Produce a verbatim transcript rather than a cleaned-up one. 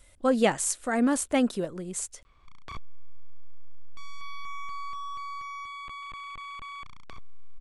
Well, yes, for I must thank you at least.